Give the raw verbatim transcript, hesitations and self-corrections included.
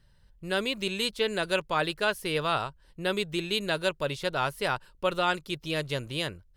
नमीं दिल्ली च नगरपालिका सेवां नमीं दिल्ली नगर परिशद् आसेआ प्रदान कीतियां जंदियां न।